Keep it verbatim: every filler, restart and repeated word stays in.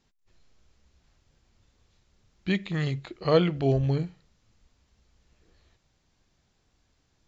пикник альбомы